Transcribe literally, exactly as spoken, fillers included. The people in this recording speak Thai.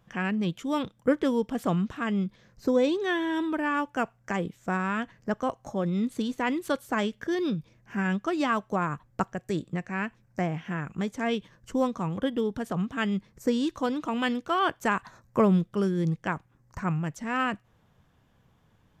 ค่ะในช่วงฤดูผสมพันธุ์สวยงามราวกับไก่ฟ้าแล้วก็ขนสีสันสดใสขึ้นหางก็ยาวกว่าปกตินะคะแต่หากไม่ใช่ช่วงของฤดูผสมพันธุ์สีขนของมันก็จะกลมกลืนกับธรรมชาติ